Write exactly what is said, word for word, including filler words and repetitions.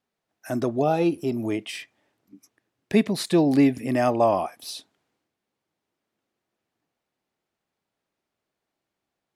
and the way in which people still live in our lives.